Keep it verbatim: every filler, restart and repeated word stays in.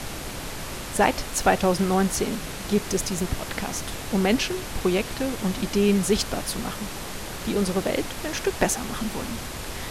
Seit zweitausendneunzehn gibt es diesen Podcast, um Menschen, Projekte und Ideen sichtbar zu machen, die unsere Welt ein Stück besser machen wollen.